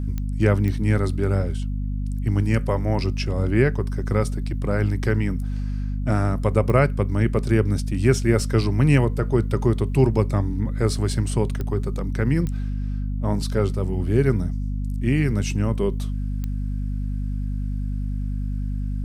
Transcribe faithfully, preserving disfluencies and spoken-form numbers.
я в них не разбираюсь. И мне поможет человек, вот как раз-таки правильный камин, подобрать под мои потребности. Если я скажу, мне вот такой-то, такой-то турбо там эс восемьсот какой-то там камин, он скажет, а вы уверены? И начнет вот